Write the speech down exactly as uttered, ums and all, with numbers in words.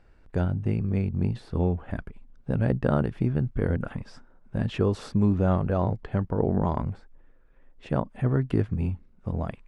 God, they made me so happy that I doubt if even paradise, that shall smooth out all temporal wrongs, shall ever give me the like.